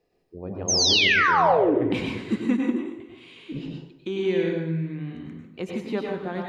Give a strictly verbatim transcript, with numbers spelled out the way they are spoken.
On va dire manger. Et euh, est-ce que tu as préparé